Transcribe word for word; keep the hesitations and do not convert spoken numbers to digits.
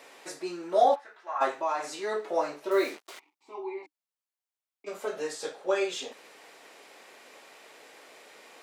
is being multiplied by zero point three. So we're looking for this equation.